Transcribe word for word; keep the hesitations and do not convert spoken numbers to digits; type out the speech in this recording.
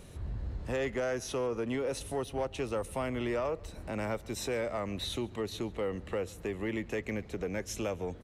Hey guys, so the new S-Force watches are finally out, and I have to say I'm super, super impressed. They've really taken it to the next level.